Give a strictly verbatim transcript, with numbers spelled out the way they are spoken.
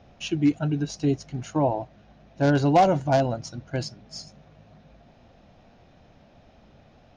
should be under the state's control, there is a lot of violence in prisons.